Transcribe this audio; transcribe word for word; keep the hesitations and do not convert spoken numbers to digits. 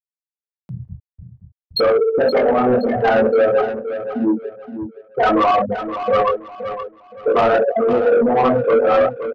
So second one has uh, camera, camera, camera, camera, camera,